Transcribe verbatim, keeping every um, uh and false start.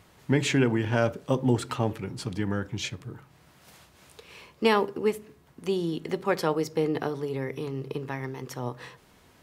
Make sure that we have utmost confidence of the American shipper. Now, with the, the port's always been a leader in environmental